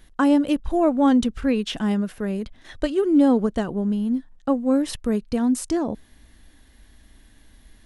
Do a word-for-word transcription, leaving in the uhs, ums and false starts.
I am a poor one to preach, I am afraid, but you know what that will mean. A worse breakdown still.